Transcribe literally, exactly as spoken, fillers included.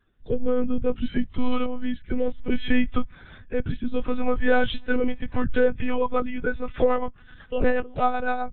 comando da prefeitura, uma vez que o nosso prefeito é, precisou fazer uma viagem extremamente importante e eu avalio dessa forma é, para